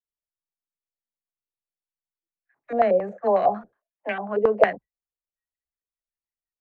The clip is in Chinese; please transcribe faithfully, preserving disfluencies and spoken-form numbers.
没错，然后就感